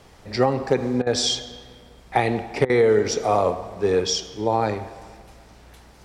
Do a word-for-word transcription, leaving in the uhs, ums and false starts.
drunkenness and cares of this life.